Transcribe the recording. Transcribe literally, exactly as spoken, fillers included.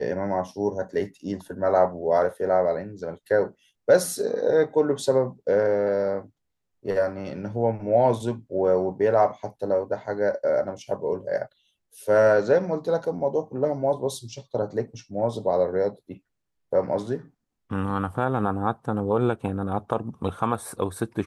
امام عاشور هتلاقيه تقيل في الملعب وعارف يلعب على انه زملكاوي. بس آه، كله بسبب آه، يعني ان هو مواظب و- وبيلعب، حتى لو ده حاجه آه، انا مش حابب اقولها يعني. فزي ما قلت لك الموضوع كلها مواظب، بس مش اكتر. هتلاقيك مش مواظب على الرياضه دي. فاهم قصدي؟ مم، انا فعلا انا قعدت انا بقول لك يعني انا قعدت أرب- خمس او ست